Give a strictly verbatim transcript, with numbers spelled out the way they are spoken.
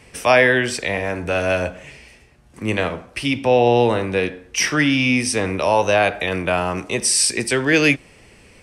fires and the, you know, people and the trees and all that. And um, it's it's a really